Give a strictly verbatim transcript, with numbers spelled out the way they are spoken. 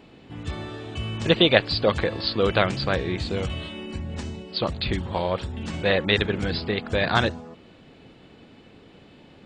But if you get stuck, it'll slow down slightly, so it's not too hard. They made a bit of a mistake there, and it